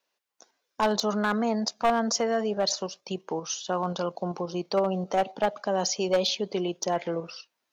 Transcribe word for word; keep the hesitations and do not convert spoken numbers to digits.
Els ornaments poden ser de diversos tipus, segons el compositor o intèrpret que decideixi utilitzar-los.